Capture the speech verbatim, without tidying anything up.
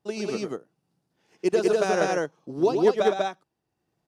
believer. It doesn't, it doesn't matter what your back